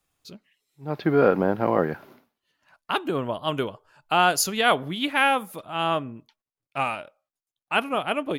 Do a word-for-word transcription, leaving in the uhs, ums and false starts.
Not too bad, man. How are you? I'm doing well. I'm doing well. Uh, so yeah, we have. Um, uh, I don't know. I don't know